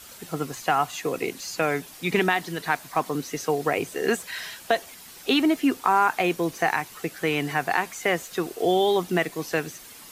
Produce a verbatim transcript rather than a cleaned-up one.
because of a staff shortage. So you can imagine the type of problems this all raises. But even if you are able to act quickly and have access to all of the medical service